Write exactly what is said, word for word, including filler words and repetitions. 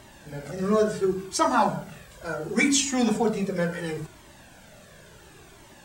in order to somehow uh, reach through the fourteenth Amendment and